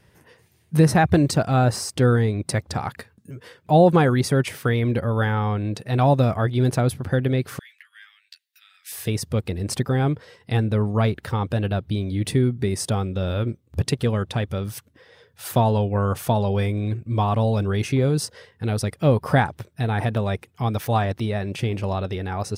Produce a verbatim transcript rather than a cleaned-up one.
This happened to us during TikTok. All of my research framed around, and all the arguments I was prepared to make framed around uh, Facebook and Instagram, and the right comp ended up being YouTube based on the particular type of follower following model and ratios. And I was like, oh crap. And I had to like on the fly at the end change a lot of the analysis